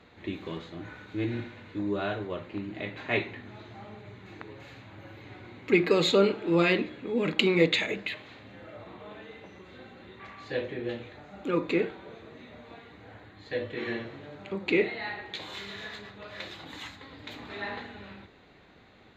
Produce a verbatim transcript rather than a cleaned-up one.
precaution when you are working at height? Precaution while working at height. Safety belt. Okay. Safety belt. Okay.